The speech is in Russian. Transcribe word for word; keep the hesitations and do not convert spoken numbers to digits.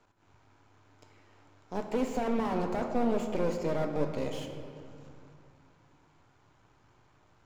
А ты сама на каком устройстве работаешь?